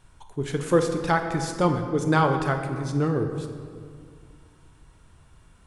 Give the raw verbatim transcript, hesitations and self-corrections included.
which had first attacked his stomach, was now attacking his nerves.